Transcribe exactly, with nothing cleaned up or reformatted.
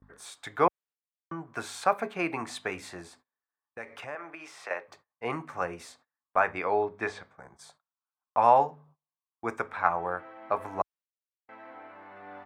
to go on the suffocating spaces that can be set in place by the old disciplines, all with the power of love.